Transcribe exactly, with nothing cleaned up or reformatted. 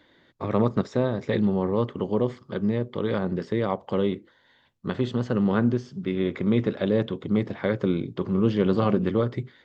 الأهرامات نفسها هتلاقي الممرات والغرف مبنية بطريقة هندسية عبقرية. مفيش مثلا مهندس بكمية الآلات وكمية الحاجات التكنولوجيا اللي ظهرت دلوقتي